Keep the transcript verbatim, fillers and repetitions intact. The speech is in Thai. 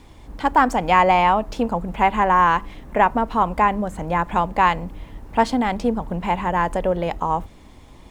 ถ้าตามสัญญาแล้วทีมของคุณแพรธารารับมาพร้อมกันหมดสัญญาพร้อมกันเพราะฉะนั้นทีมของคุณแพรธาราจะโดนเลย์ออฟ